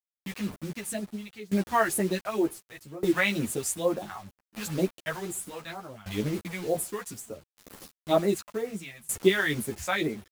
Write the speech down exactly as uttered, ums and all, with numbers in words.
You can you can send communication to cars saying that, oh, it's it's really raining, so slow down. You just make everyone slow down around you. I mean, you can do all sorts of stuff. Um, it's crazy and it's scary and it's exciting.